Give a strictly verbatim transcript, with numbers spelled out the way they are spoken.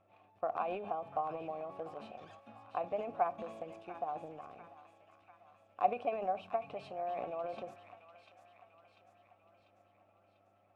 for I U Health Ball Memorial Physicians. I've been in practice since two thousand nine. I became a nurse practitioner in order to